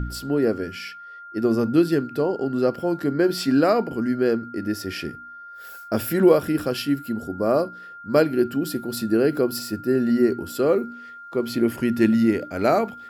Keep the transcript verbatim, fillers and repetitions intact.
tzmo yavesh. Et dans un deuxième temps, on nous apprend que même si l'arbre lui-même est desséché, afilu achi chashiv kimchubar, malgré tout, c'est considéré comme si c'était lié au sol, comme si le fruit était lié à l'arbre,